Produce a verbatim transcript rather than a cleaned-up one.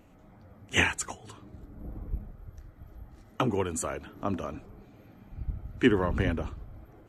Yeah, it's cold. I'm going inside. I'm done. Peter Von Panda.